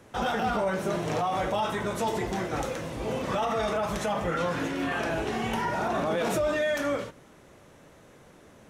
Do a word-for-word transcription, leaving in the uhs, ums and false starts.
Dawaj Patryk, no co ty kurna? Dawaj od razu czapę, no. No co nie?